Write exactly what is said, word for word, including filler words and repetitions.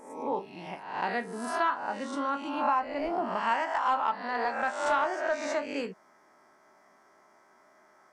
अगर दूसरा अगर चुनौती की बात करें तो भारत अब अपना लगभग चालीस प्रतिशत तेल